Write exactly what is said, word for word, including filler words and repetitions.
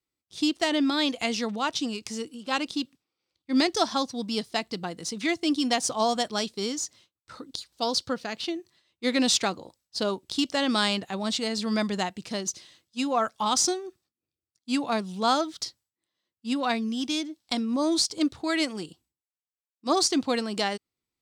Keep that in mind as you're watching it, because you got to keep, your mental health will be affected by this. If you're thinking that's all that life is, per, false perfection, you're going to struggle. So keep that in mind. I want you guys to remember that, because you are awesome. You are loved. You are needed. And most importantly, most importantly, guys,